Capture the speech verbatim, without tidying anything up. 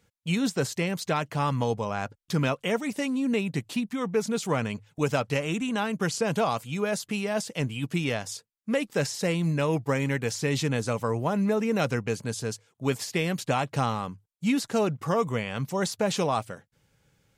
Use the Stamps dot com mobile app to mail everything you need to keep your business running with up to eighty-nine percent off U S P S and U P S. Make the same no-brainer decision as over one million other businesses with Stamps dot com. Use code PROGRAM for a special offer.